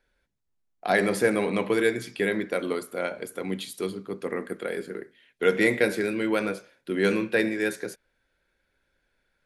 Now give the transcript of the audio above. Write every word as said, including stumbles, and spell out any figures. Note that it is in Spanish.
Ay, no sé, no, no podría ni siquiera imitarlo. Está, está muy chistoso el cotorreo que trae ese, güey. Pero tienen canciones muy buenas. Tuvieron un Tiny Desk